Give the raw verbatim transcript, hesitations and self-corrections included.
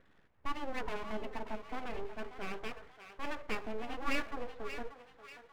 Tali modelli di protezione rinforzata sono stati individuati e diffusi